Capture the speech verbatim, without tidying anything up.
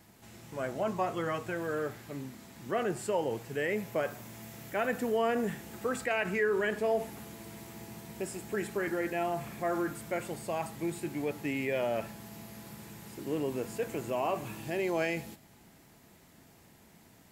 My one butler out there, where I'm running solo today, but got into one. First got here, rental. This is pre-sprayed right now. Harvard Special Sauce boosted with the uh, a little of the Citrazov. Anyway,